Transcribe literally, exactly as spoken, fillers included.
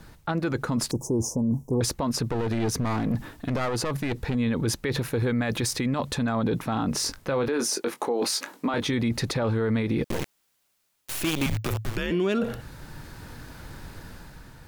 Under the Constitution, the responsibility is mine, and I was of the opinion it was better for Her Majesty not to know in advance, though it is, of course, my duty to tell her immediately. Philip Benwell.